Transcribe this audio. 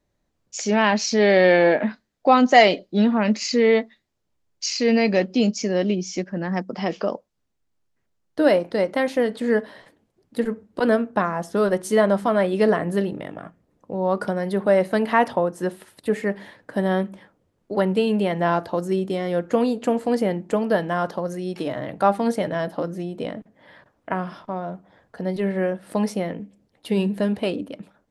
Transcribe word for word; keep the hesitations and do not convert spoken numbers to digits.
起码是光在银行吃吃那个定期的利息，可能还不太够。对对，但是就是就是不能把所有的鸡蛋都放在一个篮子里面嘛。我可能就会分开投资，就是可能稳定一点的投资一点，有中一中风险中等的投资一点，高风险的投资一点，然后可能就是风险均匀分配一点。